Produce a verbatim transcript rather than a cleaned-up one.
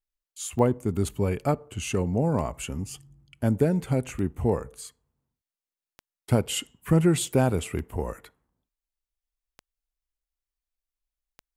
Swipe the display up to show more options, and then touch Reports. Touch Printer Status Report.